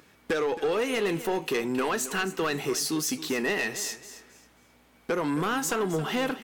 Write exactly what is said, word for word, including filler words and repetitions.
Pero hoy el enfoque no es tanto en Jesús y quién es, pero más a la mujer